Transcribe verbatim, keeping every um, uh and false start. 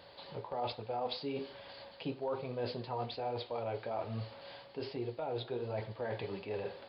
across the valve seat. Keep working this until I'm satisfied I've gotten the seat about as good as I can practically get it.